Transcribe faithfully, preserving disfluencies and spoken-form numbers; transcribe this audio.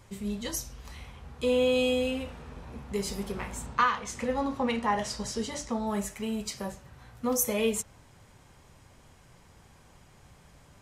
vídeos. E deixa eu ver o que mais. Ah, escreva no comentário as suas sugestões, críticas, não sei.